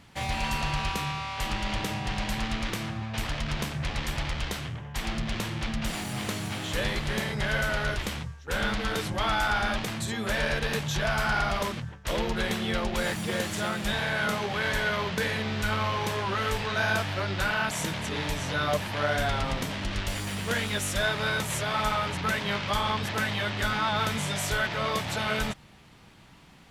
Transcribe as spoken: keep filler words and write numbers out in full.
Shaking earth, tremors wide, two-headed child, holding your wicked tongue. There will be no room left for niceties or frown. Bring your seven sons, bring your bombs, bring your guns, the circle turns.